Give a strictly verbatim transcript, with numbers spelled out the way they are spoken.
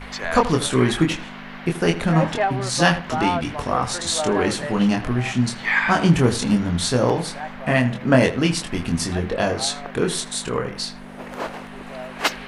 A couple of stories which, if they cannot exactly be classed as stories of haunting apparitions, are interesting in themselves, and may at least be considered as ghost stories.